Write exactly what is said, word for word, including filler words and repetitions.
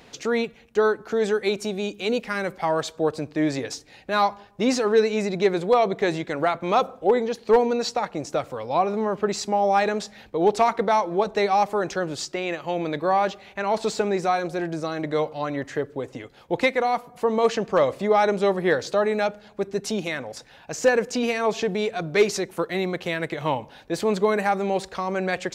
Street, dirt, cruiser, A T V, any kind of power sports enthusiast. Now, these are really easy to give as well because you can wrap them up or you can just throw them in the stocking stuffer. A lot of them are pretty small items, but we'll talk about what they offer in terms of staying at home in the garage and also some of these items that are designed to go on your trip with you. We'll kick it off from Motion Pro. A few items over here, starting up with the T-handles. A set of T-handles should be a basic for any mechanic at home. This one's going to have the most common metric